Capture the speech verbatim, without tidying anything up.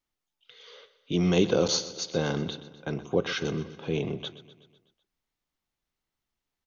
He made us stand and watch him paint.